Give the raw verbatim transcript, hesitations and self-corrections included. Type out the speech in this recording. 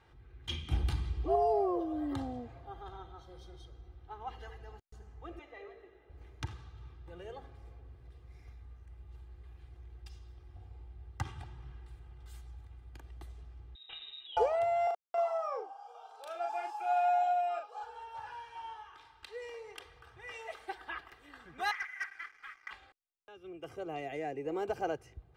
اوه شوف شوف شوف اه واحده واحده بس وانت جاي وانت يلا يلا لازم ندخلها يا عيال، اذا ما دخلت